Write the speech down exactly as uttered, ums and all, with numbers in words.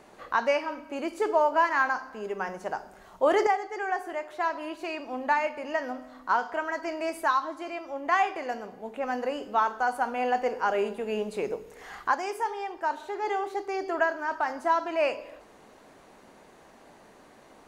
അദ്ദേഹം തിരിച്ചു പോകാനാണ് തീരുമാനിച്ചത്. ഒരു തരത്തിലുള്ള സുരക്ഷാ വീഴ്ചയും ഉണ്ടായിട്ടില്ലെന്നും ആക്രമണത്തിന്റെ സാഹചര്യം ഉണ്ടായിട്ടില്ലെന്നും മുഖ്യമന്ത്രി വാർത്താ സമ്മേളനത്തിൽ അറിയിക്കുകയും ചെയ്തു. അതേസമയം കർഷക രോഷത്തെ തുടർന്ന് പഞ്ചാബിലെ